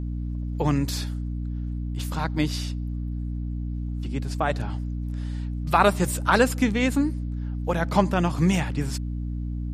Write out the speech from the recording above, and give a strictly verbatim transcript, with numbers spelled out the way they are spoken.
Und ich frage mich, wie geht es weiter? War das jetzt alles gewesen oder kommt da noch mehr? Dieses